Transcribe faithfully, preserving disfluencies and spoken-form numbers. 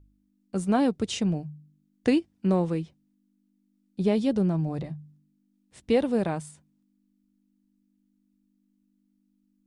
Знаю почему. Ты новый. Я еду на море. В первый раз.